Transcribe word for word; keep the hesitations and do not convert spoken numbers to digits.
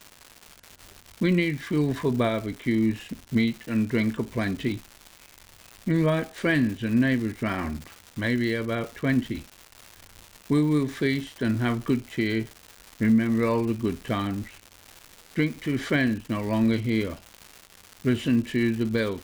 We need fuel for barbecues, meat and drink aplenty. Invite friends and neighbours round, maybe about twenty. We will feast and have good cheer, remember all the good times. Drink to friends no longer here, listen to the bell